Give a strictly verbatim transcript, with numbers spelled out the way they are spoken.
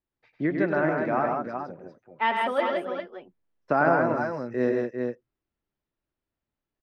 You're denying God at this point. Absolutely. Silence. It, it,